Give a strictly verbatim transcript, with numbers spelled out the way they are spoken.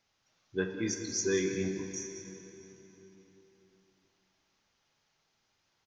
that is to say inputs.